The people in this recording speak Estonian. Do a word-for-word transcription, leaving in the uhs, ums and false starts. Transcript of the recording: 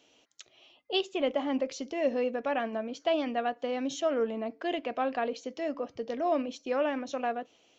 Eestile tähendaks see tööhõive parandamist täiendavate ja, mis oluline, kõrgepalgaliste töökohtade loomist ja olemasolevate